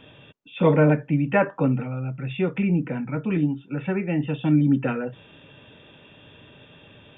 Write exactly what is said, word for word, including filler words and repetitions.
Sobre l'activitat contra la depressió clínica en ratolins, les evidències són limitades.